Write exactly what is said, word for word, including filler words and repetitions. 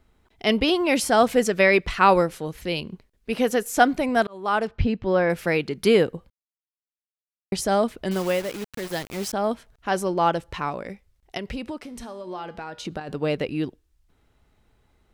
And being yourself is a very powerful thing because it's something that a lot of people are afraid to do. Yourself and the way that you present yourself has a lot of power. And people can tell a lot about you by the way that you